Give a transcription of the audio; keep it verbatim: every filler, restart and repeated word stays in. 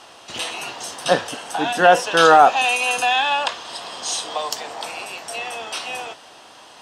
They dressed her up.